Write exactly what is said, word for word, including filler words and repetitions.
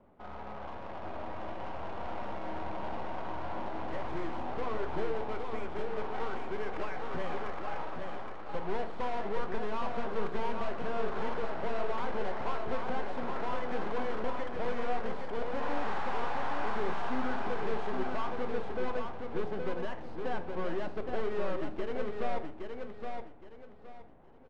His third goal of the season, the first in his last ten. Some real solid work in the offensive zone by Karazikas. Play alive and a puck protection, find his way, looking for you as he slipped into a stop, into a shooter's position. We talked to him this morning. This is the next step for Jesse Puljujärvi, getting himself, getting himself, getting himself.